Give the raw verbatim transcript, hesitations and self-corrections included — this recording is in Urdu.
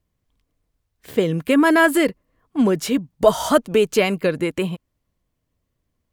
فلم کے مناظر مجھے بہت بے چین کر دیتے ہیں۔